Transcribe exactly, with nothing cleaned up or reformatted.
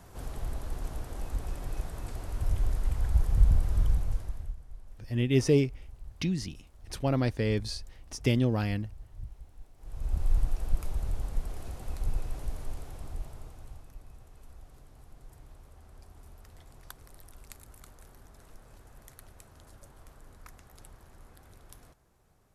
And it is a doozy. It's one of my faves. It's Daniel Ryan.